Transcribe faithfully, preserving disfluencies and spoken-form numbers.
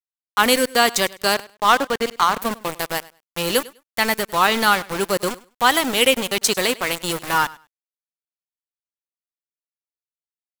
அனிருத்தா ஜட்கர் பாடுவதில் ஆர்வம் கொண்டவர். மேலும் தனது வாழ்நாள் முழுவதும் பல மேடை நிகழ்ச்சிகளை வழங்கியுள்ளார்.